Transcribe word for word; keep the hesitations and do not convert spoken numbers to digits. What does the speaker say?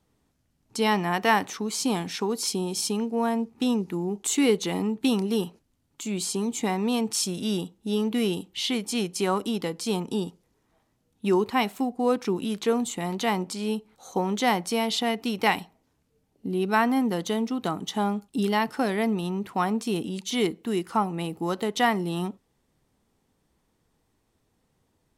加拿大出现首起新冠病毒确诊病例，举行全面起义应对世界交易的建议。犹太复国主义政权战机轰炸加沙地带。黎巴嫩的真主党称，伊拉克人民团结一致对抗美国的占领。